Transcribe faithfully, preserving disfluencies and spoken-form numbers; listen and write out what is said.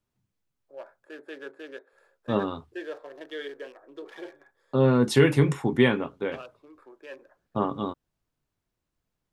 哇，这这个这个这个嗯这个好像就有点难度。呃，其实挺普遍的，对，啊，挺普遍的。嗯嗯。